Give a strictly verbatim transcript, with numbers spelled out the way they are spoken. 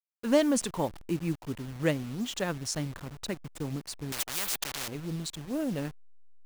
Then, Mister Kopp, if you could arrange to have the same kind of technical film experience yesterday with Mister Werner,